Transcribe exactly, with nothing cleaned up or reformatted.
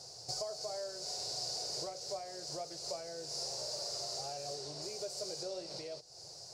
Car fires, brush fires, rubbish fires, uh, it'll leave us some ability to be able